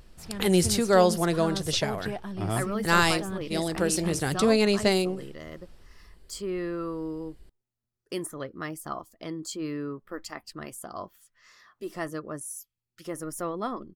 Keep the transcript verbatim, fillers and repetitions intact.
And these two girls want to go into the shower. Uh-huh. I really and I'm the only person I, who's not doing anything. To insulate myself and to protect myself because it was because it was so alone.